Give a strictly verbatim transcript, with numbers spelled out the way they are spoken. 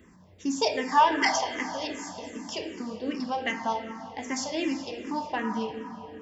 He said the current batch of athletes is equipped to do even better, especially with improved funding.